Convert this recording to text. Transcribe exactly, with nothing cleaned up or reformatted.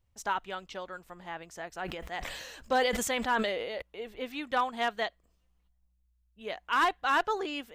stop young children from having sex. I get that. But at the same time, if if you don't have that... Yeah, I I believe